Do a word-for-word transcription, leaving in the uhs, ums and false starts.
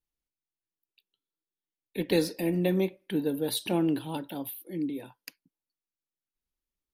It is endemic to the Western Ghats of India.